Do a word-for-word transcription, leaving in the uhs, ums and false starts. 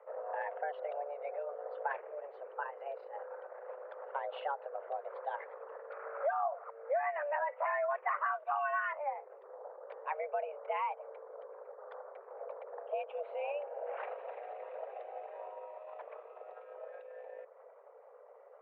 Alright, first thing we need to do is find food and supplies ASAP. Find shelter before it gets dark. Yo! You're in the military! What the hell's going on here? Everybody's dead. Can't you see?